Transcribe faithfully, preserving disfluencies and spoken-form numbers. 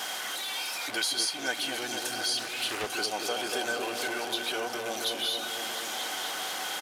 De ceci naquit Vanitas, qui représenta les ténèbres pures du cœur de Ventus.